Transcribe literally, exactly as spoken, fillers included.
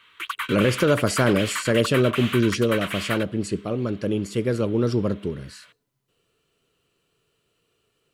La resta de façanes segueixen la composició de la façana principal mantenint cegues algunes obertures.